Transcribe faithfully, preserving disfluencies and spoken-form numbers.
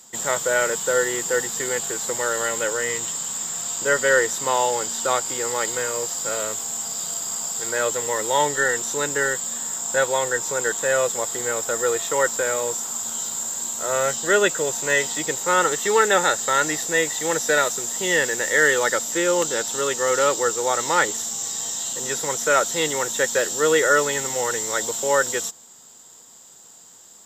You top out at thirty, thirty-two inches, somewhere around that range. They're very small and stocky, unlike males. Uh, the males are more longer and slender. They have longer and slender tails, while females have really short tails. Uh, really cool snakes. You can find them. If you want to know how to find these snakes, you want to set out some tin in an area like a field that's really growed up where there's a lot of mice. And you just want to set out tin. You want to check that really early in the morning, like before it gets